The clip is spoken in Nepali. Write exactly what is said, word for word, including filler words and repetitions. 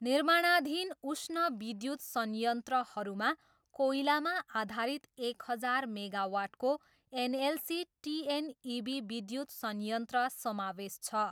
निर्माणाधीन उष्ण विद्युत संयन्त्रहरूमा कोइलामा आधारित एक हजार मेगावाटको एनएलसी टिएनइबी विद्युत संयन्त्र समावेश छ।